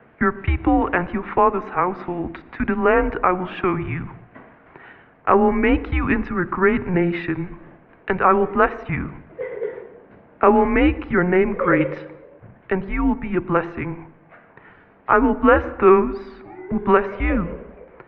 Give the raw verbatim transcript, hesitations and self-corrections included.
your people and your father's household to the land I will show you. I will make you into a great nation, and I will bless you. I will make your name great, and you will be a blessing. I will bless those who bless you,